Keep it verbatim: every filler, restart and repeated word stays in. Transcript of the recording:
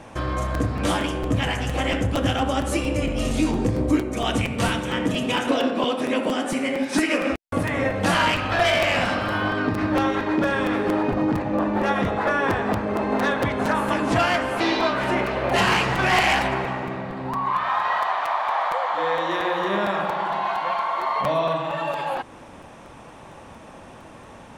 머리 가랑이 가렵고 더러워지는 이유 붉어진 밤 한기가 돌고 두려워지는 지금